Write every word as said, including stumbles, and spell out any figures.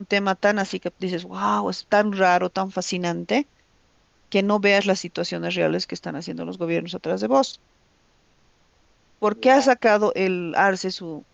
un tema tan así que dices, wow, es tan raro, tan fascinante, que no veas las situaciones reales que están haciendo los gobiernos atrás de vos. ¿Por qué ha sacado el Arce su